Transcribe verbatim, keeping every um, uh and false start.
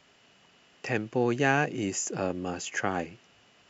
Tempoyak is a must try